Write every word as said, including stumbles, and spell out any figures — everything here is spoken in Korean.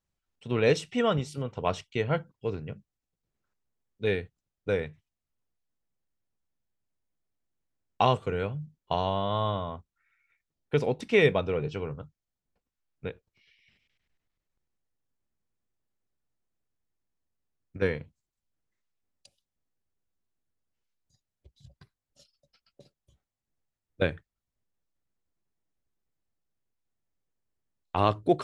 저도 레시피만 있으면 다 맛있게 할 거거든요. 네, 네. 아, 그래요? 아, 그래서 어떻게 만들어야 되죠, 그러면? 네, 네, 네. 아, 꼭